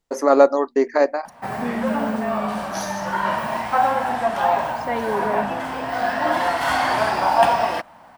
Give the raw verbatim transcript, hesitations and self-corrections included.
दस वाला नोट देखा है ना। सही हो गया।